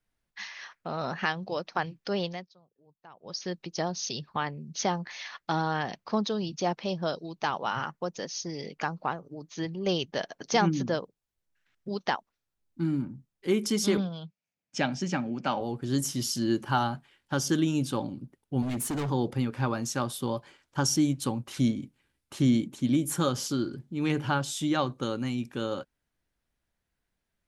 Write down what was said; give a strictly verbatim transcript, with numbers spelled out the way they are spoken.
呃韩国团队那种舞蹈，我是比较喜欢，像呃空中瑜伽配合舞蹈啊，或者是钢管舞之类的这样子嗯的舞蹈。嗯，诶，这些嗯讲是讲舞蹈哦，可是其实它它是另一种，我每次都和我朋友开玩笑说，它是一种体体体力测试，因为它需要的那一个